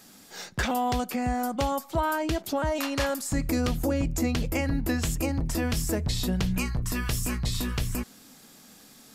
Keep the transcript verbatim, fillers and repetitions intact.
Call a cab or fly a plane. I'm sick of waiting in this intersection. Intersection.